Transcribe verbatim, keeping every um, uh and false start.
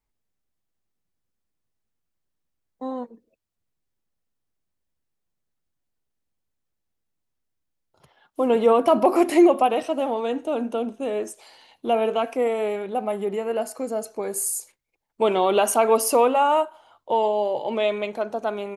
Mm. Bueno, yo tampoco tengo pareja de momento, entonces la verdad que la mayoría de las cosas, pues, bueno, las hago sola o, o me, me encanta también